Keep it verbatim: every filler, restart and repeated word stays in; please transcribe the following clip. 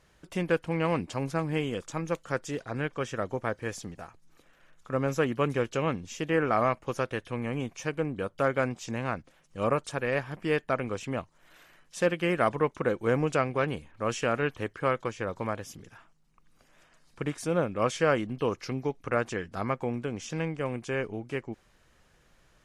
푸틴 대통령은 정상회의에 참석하지 않을 것이라고 발표했습니다. 그러면서 이번 결정은 시릴 라마포사 대통령이 최근 몇 달간 진행한 여러 차례의 합의에 따른 것이며 세르게이 라브로프 외무장관이 러시아를 대표할 것이라고 말했습니다. 브릭스는 러시아, 인도, 중국, 브라질, 남아공 등 신흥경제 오 개국